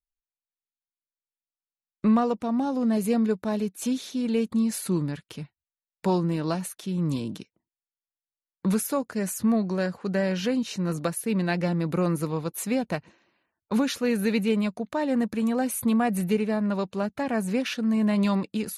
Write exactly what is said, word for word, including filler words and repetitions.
Мало-помалу на землю пали тихие летние сумерки, полные ласки и неги. Высокая, смуглая, худая женщина с босыми ногами бронзового цвета вышла из заведения купалин и принялась снимать с деревянного плота развешанные на нем и